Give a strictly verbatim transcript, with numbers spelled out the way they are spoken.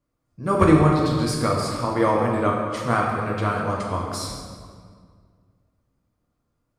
Nobody wanted to discuss how we all ended up trapped in a giant lunchbox.